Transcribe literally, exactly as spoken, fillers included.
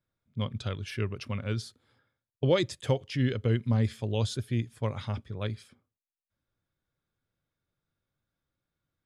Not entirely sure which one it is. I wanted to talk to you about my philosophy for a happy life.